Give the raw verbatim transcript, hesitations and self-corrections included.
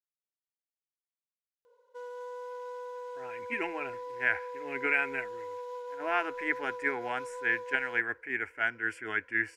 Rhyme. You don't want to. Yeah. You don't want to go down that road. And a lot of the people that do it once, they're generally repeat offenders who like do